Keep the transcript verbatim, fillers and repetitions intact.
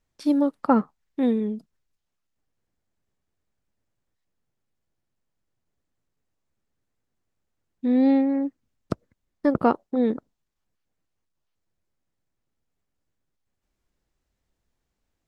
島か。うん。うーん。なんか、うん。